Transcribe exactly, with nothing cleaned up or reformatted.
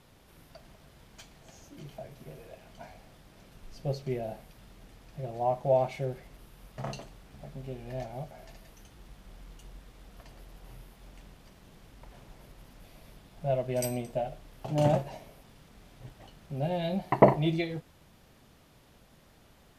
Let's see if I can get it out. It's supposed to be a like a lock washer. If I can get it out. That'll be underneath that nut. And then you need to get your